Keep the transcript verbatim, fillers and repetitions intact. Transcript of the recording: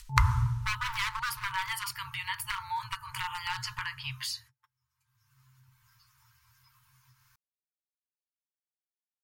Va guanyar dues medalles als Campionats del món de contrarellotge per equips.